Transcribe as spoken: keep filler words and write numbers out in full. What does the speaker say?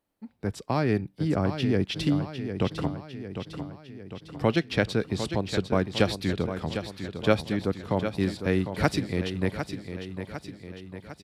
That's I N E I G H T dot com. Project Chatter is sponsored by Just Do dot com. Just Do dot com is a cutting-edge